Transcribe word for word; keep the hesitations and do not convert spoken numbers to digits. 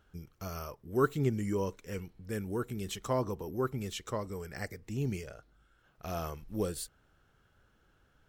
uh, working in New York and then working in Chicago, but working in Chicago in academia um, was